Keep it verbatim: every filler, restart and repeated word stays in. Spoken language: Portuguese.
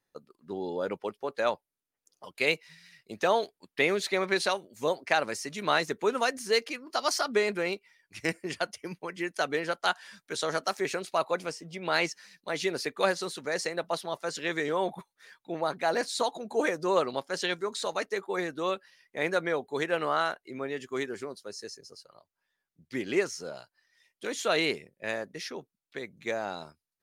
do aeroporto pro hotel, ok? Então, tem um esquema especial, vamos, cara, vai ser demais, depois não vai dizer que não tava sabendo, hein? Já tem um monte de gente sabendo, já tá, o pessoal já tá fechando os pacotes, vai ser demais. Imagina, você corre a São Silvestre e ainda passa uma festa de Réveillon com, com uma galera só com corredor, uma festa de Réveillon que só vai ter corredor, e ainda, meu, corrida no ar e mania de corrida juntos, vai ser sensacional. Beleza? Então é isso aí, é, deixa eu pegar...